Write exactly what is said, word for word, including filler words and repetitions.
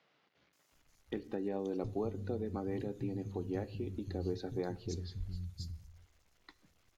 El tallado de la puerta de madera tiene follaje y cabezas de ángeles.